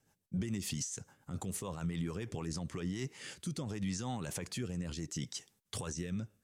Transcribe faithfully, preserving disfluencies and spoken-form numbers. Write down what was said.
Bénéfice, un confort amélioré pour les employés tout en réduisant la facture énergétique. Troisième,